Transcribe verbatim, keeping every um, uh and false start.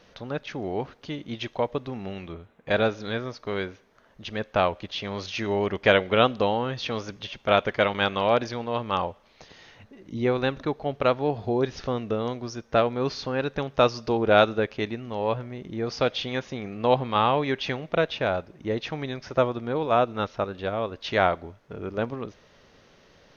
Cartoon Network e de Copa do Mundo. Eram as mesmas coisas. De metal, que tinha uns de ouro que eram grandões, tinha uns de prata que eram menores e um normal. E eu lembro que eu comprava horrores, fandangos e tal. O meu sonho era ter um tazo dourado daquele enorme. E eu só tinha, assim, normal e eu tinha um prateado. E aí tinha um menino que você tava do meu lado na sala de aula, Thiago. Eu lembro.